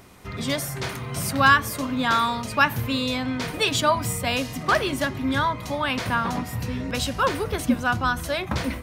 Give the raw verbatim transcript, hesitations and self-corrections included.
Juste, sois souriante, sois fine, dis des choses safe, dis pas des opinions trop intenses, t'sais. Ben, je sais pas, vous, qu'est-ce que vous en pensez?